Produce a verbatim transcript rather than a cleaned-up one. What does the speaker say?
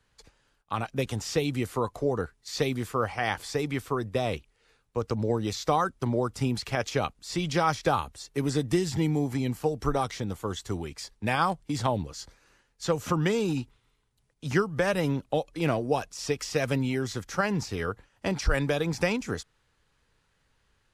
On a, they can save you for a quarter, save you for a half, save you for a day. But the more you start, the more teams catch up. See Josh Dobbs. It was a Disney movie in full production the first two weeks. Now he's homeless. So for me, you're betting, you know, what, six, seven years of trends here, and trend betting's dangerous.